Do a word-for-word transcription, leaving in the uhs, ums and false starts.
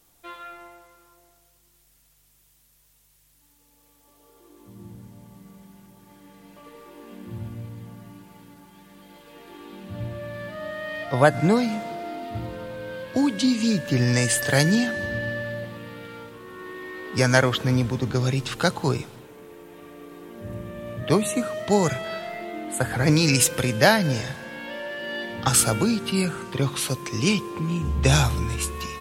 В одной удивительной стране, я нарочно не буду говорить в какой, до сих пор сохранились предания о событиях трехсотлетней давности.